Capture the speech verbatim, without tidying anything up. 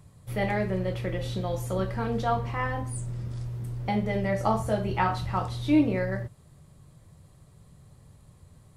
thinner than the traditional silicone gel pads. And then there's also the Ouch Pouch Junior.